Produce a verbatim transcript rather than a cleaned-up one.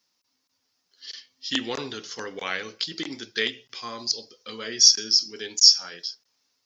He wandered for a while, keeping the date palms of the oasis within sight.